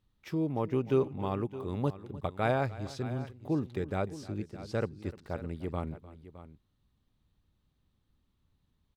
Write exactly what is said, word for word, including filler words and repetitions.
چھُ موٗجوٗدٕ مالُک قۭمت بقایا حِصن ہُنٛد کُل تعداد سۭتۍ ضرب دِتھ کرنہٕ یِوان۔